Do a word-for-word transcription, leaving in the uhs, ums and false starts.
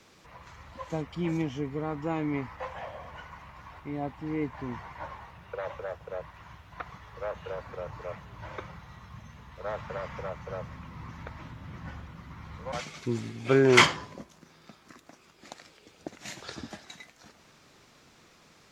такими же городами и ответил. Раз, раз, раз. Раз, раз, раз, раз. Раз, раз, раз, раз. Блин.